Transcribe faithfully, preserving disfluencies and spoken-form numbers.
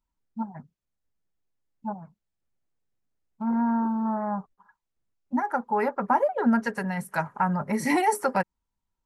はい。はい。うーん。なんかこう、やっぱバレるようになっちゃったじゃないですか。あの、エスエヌエス とか